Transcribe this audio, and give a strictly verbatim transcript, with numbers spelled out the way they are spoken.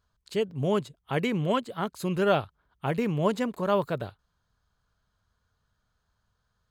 ᱪᱮᱫ ᱢᱚᱡ ! ᱟᱹᱰᱤ ᱢᱚᱡ ᱟᱸᱠ ᱥᱩᱱᱫᱚᱨᱟ ! ᱟᱹᱰᱤ ᱢᱚᱡ ᱮᱢ ᱠᱚᱨᱟᱣ ᱟᱠᱟᱫᱟ ᱾